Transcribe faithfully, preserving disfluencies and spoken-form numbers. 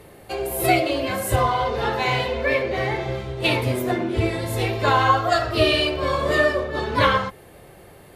Singing a song of angry men, it is the music of the people who will not